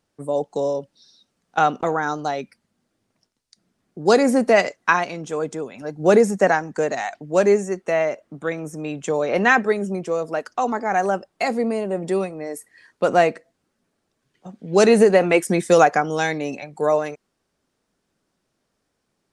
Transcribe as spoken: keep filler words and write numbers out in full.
vocal um, around like, what is it that I enjoy doing? Like, what is it that I'm good at? What is it that brings me joy? And that brings me joy of like, oh my God, I love every minute of doing this. But like, what is it that makes me feel like I'm learning and growing